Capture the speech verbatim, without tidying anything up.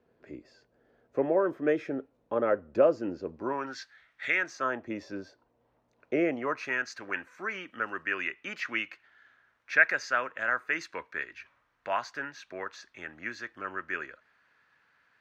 piece. For more information on our dozens of Bruins hand-signed pieces and your chance to win free memorabilia each week, check us out at our Facebook page, Boston Sports and Music Memorabilia.